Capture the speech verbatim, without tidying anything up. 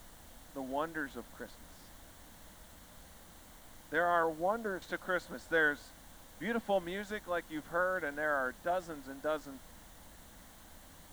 the wonders of Christmas. There are wonders to Christmas. There's beautiful music like you've heard, and there are dozens and dozens